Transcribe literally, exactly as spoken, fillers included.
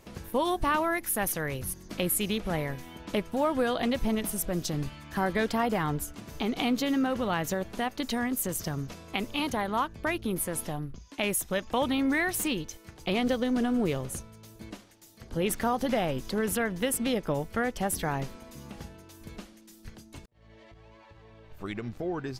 full power accessories, a C D player, a four-wheel independent suspension, cargo tie-downs, an engine immobilizer theft deterrent system, an anti-lock braking system, a split folding rear seat, and aluminum wheels. Please call today to reserve this vehicle for a test drive. Freedom Ford is